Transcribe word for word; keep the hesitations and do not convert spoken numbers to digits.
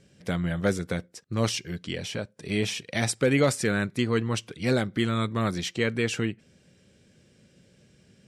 egyértelműen vezetett, nos, ő kiesett. És ez pedig azt jelenti, hogy most jelen pillanatban az is kérdés, hogy